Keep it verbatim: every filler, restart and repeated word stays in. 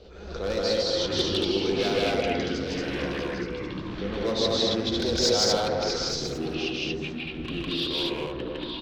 Crenças lugares. Eu não gosto de pensar.